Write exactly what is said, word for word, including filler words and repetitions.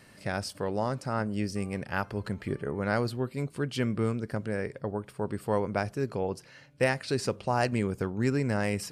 For a long time using an Apple computer. When I was working for Jim Boom, the company I worked for before I went back to the Golds, they actually supplied me with a really nice